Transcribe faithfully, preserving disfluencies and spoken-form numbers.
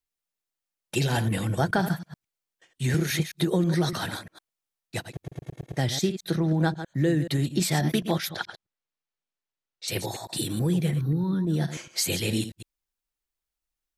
Tilanne on vakava. Jyrsitty on lakana. Ja tämä sitruuna löytyi isän piposta. Se vohkii muiden muonia, se levitti